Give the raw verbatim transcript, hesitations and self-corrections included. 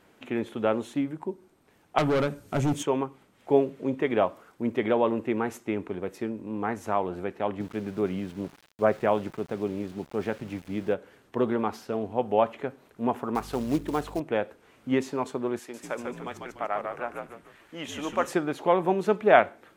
querendo estudar no cívico, agora a gente soma com o integral. O integral, o aluno tem mais tempo, ele vai ter mais aulas, ele vai ter aula de empreendedorismo, vai ter aula de protagonismo, projeto de vida, programação, robótica, uma formação muito mais completa. E esse nosso adolescente sai muito mais preparado para isso. No parceiro da escola, vamos ampliar.